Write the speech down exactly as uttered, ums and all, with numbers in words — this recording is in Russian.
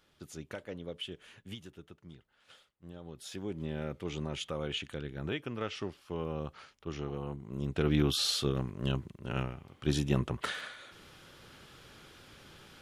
и как они вообще видят этот мир. Вот. Сегодня тоже наш товарищ и коллега Андрей Кондрашов, тоже интервью с президентом.